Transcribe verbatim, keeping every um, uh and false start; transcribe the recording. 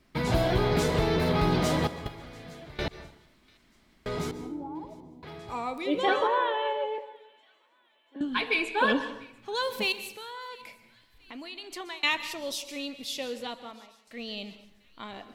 Are we live? Hi, Facebook. Hello, Facebook. I'm waiting till my actual stream shows up on my screen. Uh,